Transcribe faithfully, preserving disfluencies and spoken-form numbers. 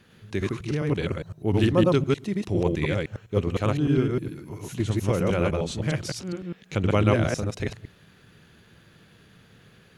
skickliga på det. Och blir man duktig på det, ja då kan du ju liksom förändra vad som helst. Mm. Kan du bara läsa en text